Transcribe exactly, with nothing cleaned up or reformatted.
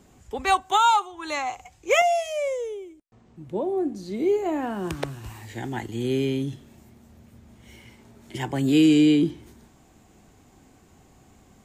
Pro meu povo, mulher! Ih! Bom dia! Já malhei. Já banhei.